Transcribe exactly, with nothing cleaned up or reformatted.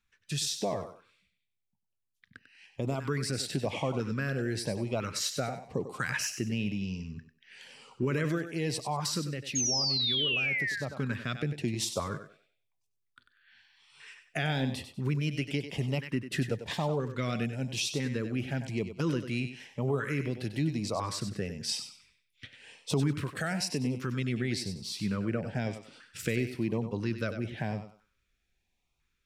to start. And that brings us to the heart of the matter, is that we got to stop procrastinating. Whatever it is awesome that you want in your life, it's not going to happen till you start. And we need to get connected to the power of God and understand that we have the ability and we're able to do these awesome things. So we procrastinate for many reasons. You know, we don't have faith. We don't believe that we have